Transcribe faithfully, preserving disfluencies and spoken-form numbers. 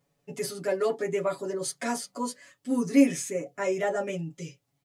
sus galopes debajo de los cascos, pudrirse airadamente.